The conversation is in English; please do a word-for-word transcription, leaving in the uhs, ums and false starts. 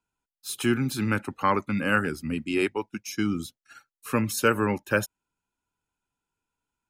Students in metropolitan areas may be able to choose from several test